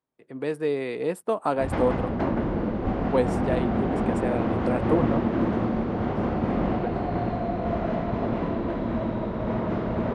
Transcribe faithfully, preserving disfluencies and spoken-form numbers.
en vez de esto, haga esto otro. Pues ya ahí tienes que hacer entrar tú, ¿no?